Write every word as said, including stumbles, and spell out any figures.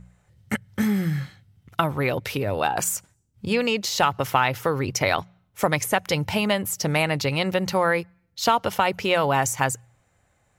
A real P O S. You need Shopify for retail. From accepting payments to managing inventory, Shopify P O S has